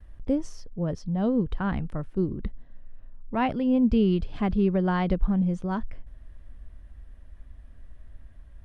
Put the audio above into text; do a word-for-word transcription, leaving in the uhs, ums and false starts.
This was no time for food. Rightly indeed had he relied upon his luck.